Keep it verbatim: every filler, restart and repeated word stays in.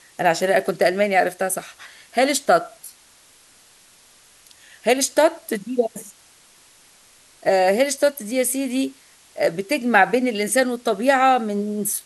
انا عشان انا كنت الماني عرفتها صح. هيلشتات. هيلشتات دي آه، هيلشتات دي يا سيدي، آه، بتجمع بين الانسان والطبيعه من